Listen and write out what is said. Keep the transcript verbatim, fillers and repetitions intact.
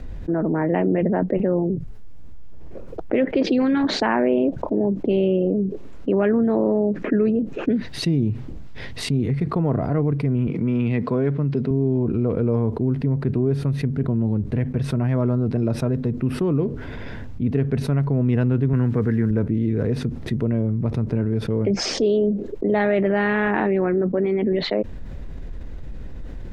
normal, en verdad, pero, pero es que si uno sabe, como que igual uno fluye. Sí, sí, es que es como raro porque mi, mis ecoes, ponte tú, lo- los últimos que tuve son siempre como con tres personas evaluándote en la sala, estás tú solo, y tres personas como mirándote con un papel y un lápiz. Y eso sí pone bastante nervioso, weón. Sí, la verdad, a mí igual me pone nerviosa.